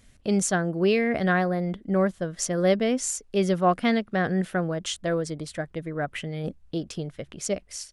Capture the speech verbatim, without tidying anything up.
In Sanguir, an island north of Celebes, is a volcanic mountain from which there was a destructive eruption in eighteen fifty-six.